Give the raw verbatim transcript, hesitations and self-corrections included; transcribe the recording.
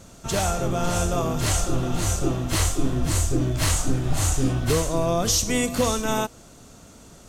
کربلا دعاش میکنم